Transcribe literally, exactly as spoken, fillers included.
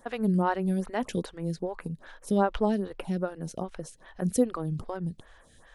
Having and riding are as natural to me as walking, so I applied at a cab owner's office, and soon got employment.